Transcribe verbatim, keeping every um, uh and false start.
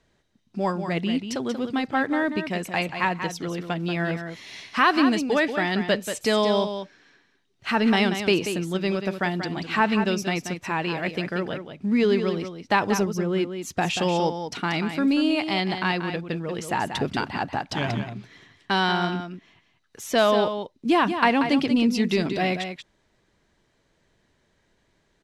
more, more ready, ready to live to with live my partner, partner because, because I had, had this really, really fun year of having, having this boyfriend, boyfriend but, but still having my own space and living with a friend and like having those nights with Patty, I think are like really, really, that was a really special time for me. And I would have been really sad to have not had that time. Um, so yeah, I don't think it means you're doomed. I actually